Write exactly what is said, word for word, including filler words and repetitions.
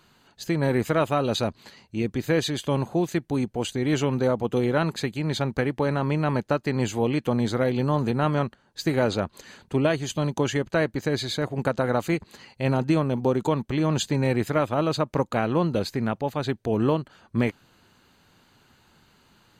Στην Ερυθρά Θάλασσα, οι επιθέσεις των Χούθι που υποστηρίζονται από το Ιράν ξεκίνησαν περίπου ένα μήνα μετά την εισβολή των Ισραηλινών δυνάμεων στη Γάζα. Τουλάχιστον είκοσι επτά επιθέσεις έχουν καταγραφεί εναντίον εμπορικών πλοίων στην Ερυθρά Θάλασσα, προκαλώντας την απόφαση πολλών με